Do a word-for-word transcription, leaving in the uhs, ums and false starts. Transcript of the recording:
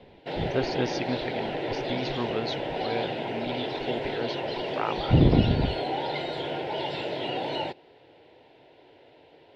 This is significant as these rulers were the immediate forebears of Rama.